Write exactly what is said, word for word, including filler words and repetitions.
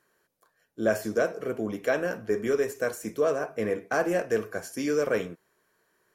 La ciudad republicana debió de estar situada en el área del castillo de Reims.